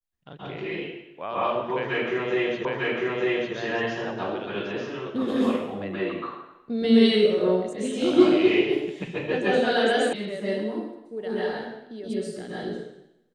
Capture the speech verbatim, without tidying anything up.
Ok. Wow, un poco feo que uno se, un poco feo que uno se pusiera en ese ataúd, pero debe ser lo mejor, como un médico. Médico, es que Ok. las palabras enfermo, curar y hospital.